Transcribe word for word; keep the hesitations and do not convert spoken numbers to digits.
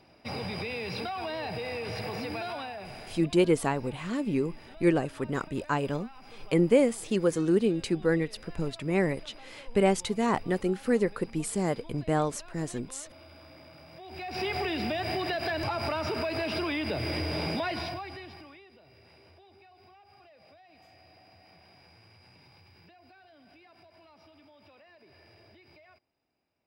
Não é. Não é. If you did as I would have you, your life would not be idle. In this, he was alluding to Bernard's proposed marriage, but as to that, nothing further could be said in Belle's presence.